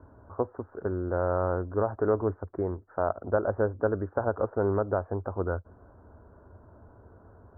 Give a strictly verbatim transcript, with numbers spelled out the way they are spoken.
تخصص ال- جراحة الوجه والفكين، فده الأساس، ده اللي بيفتح لك أصلا المادة عشان تاخدها.